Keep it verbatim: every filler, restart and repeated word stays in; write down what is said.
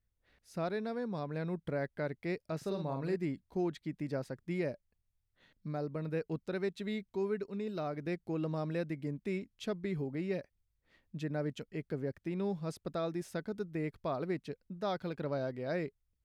ਸਾਰੇ ਨਵੇਂ ਮਾਮਲਿਆਂ ਨੂੰ ਟਰੈਕ ਕਰਕੇ ਅਸਲ ਮਾਮਲੇ ਦੀ ਖੋਜ ਕੀਤੀ ਜਾ ਸਕਦੀ ਹੈ। ਮੈਲਬਰਨ ਦੇ ਉੱਤਰ ਵਿੱਚ ਵੀ ਕੋਵਿਡ ਉੱਨੀ ਲਾਗ ਦੇ ਕੁੱਲ ਮਾਮਲਿਆਂ ਦੀ ਗਿਣਤੀ ਛੱਬੀ ਹੋ ਗਈ ਹੈ, ਜਿਨ੍ਹਾਂ ਵਿੱਚੋਂ ਇੱਕ ਵਿਅਕਤੀ ਨੂੰ ਹਸਪਤਾਲ ਦੀ ਸਖਤ ਦੇਖਭਾਲ ਵਿੱਚ ਦਾਖਲ ਕਰਵਾਇਆ ਗਿਆ ਹੈ।